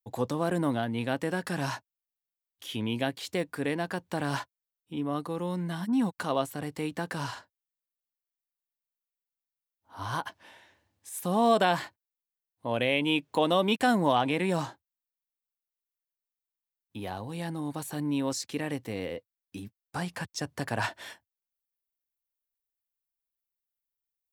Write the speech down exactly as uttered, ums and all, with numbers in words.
断るのが苦手だから。君が来てくれなかったら今頃何を買わされていたか。あ、そうだ。お礼にこのみかんをあげるよ。八百屋のおばさんに押し切られていっぱい買っちゃったから